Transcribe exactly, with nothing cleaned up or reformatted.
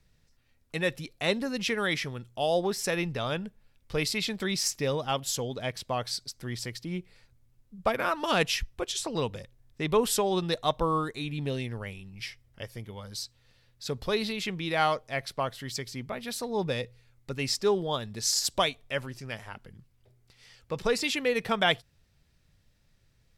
And at the end of the generation, when all was said and done, PlayStation three still outsold Xbox three sixty by not much, but just a little bit. They both sold in the upper eighty million range, I think it was. So PlayStation beat out Xbox three sixty by just a little bit, but they still won despite everything that happened. But PlayStation made a comeback.